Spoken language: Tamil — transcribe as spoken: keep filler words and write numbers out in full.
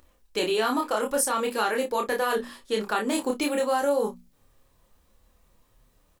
தெரியாம கருப்பசாமிக்கு அரளி போட்டதால் என் கண்ணை குத்தி விடுவாரோ?